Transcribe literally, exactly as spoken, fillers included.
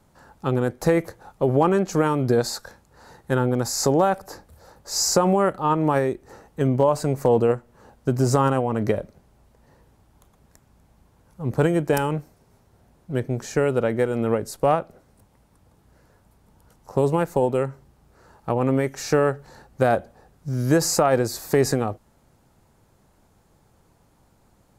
I'm going to take a one inch round disc and I'm going to select somewhere on my embossing folder the design I want to get. I'm putting it down, making sure that I get it in the right spot. Close my folder. I want to make sure that this side is facing up.